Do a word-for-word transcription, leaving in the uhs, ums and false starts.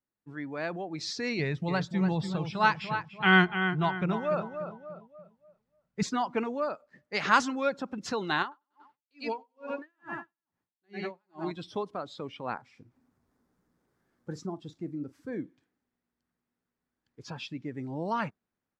everywhere, what we see is, well, let's do more social action. Uh, not going to work. It's not going to work. It hasn't worked up until now. It won't work now. You know, we just talked about social action. But it's not just giving the food. It's actually giving life